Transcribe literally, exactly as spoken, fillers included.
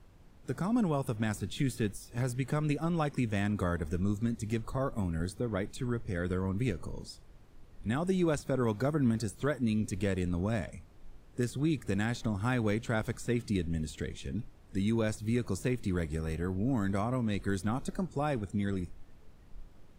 The Commonwealth of Massachusetts has become the unlikely vanguard of the movement to give car owners the right to repair their own vehicles. Now the U S federal government is threatening to get in the way. This week, the National Highway Traffic Safety Administration, the U S vehicle safety regulator, warned automakers not to comply with nearly